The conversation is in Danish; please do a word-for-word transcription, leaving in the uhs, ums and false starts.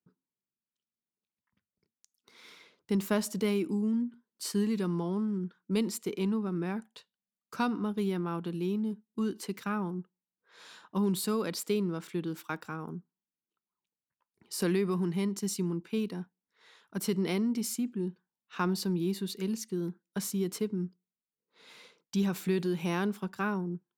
Den første dag i ugen, tidligt om morgenen, mens det endnu var mørkt, kom Maria Magdalene ud til graven, og hun så, at stenen var flyttet fra graven. Så løber hun hen til Simon Peter og til den anden disciple, ham som Jesus elskede, og siger til dem: De har flyttet Herren fra graven,